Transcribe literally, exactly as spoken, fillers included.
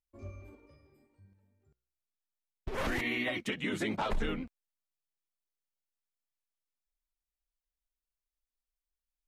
Created using Powtoon.